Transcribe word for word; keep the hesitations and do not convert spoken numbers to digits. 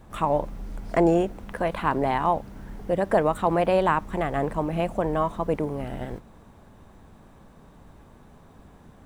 เขาอันนี้เคยถามแล้วคือถ้าเกิดว่าเขาไม่ได้รับขนาดนั้นเขาไม่ให้คนนอกเข้าไปดูงาน